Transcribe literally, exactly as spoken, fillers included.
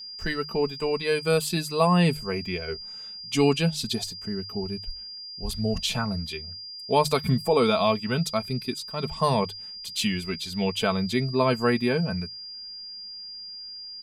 pre-recorded audio versus live radio. Georgia suggested pre-recorded was more challenging. Whilst I can follow that argument, I think it's kind of hard to choose which is more challenging, live radio and the